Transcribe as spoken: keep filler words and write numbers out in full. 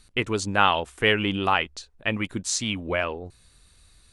It was now fairly light, and we could see well.